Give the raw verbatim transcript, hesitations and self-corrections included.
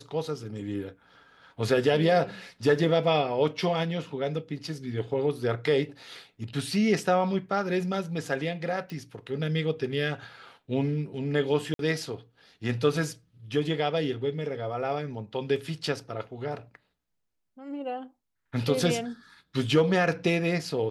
cosas de mi vida. O sea, ya había, Sí. ya llevaba ocho años jugando pinches videojuegos de arcade y pues sí, estaba muy padre. Es más, me salían gratis porque un amigo tenía un, un negocio de eso. Y entonces yo llegaba y el güey me regalaba un montón de fichas para jugar. Ah, mira, qué Entonces, bien. pues yo me harté de eso.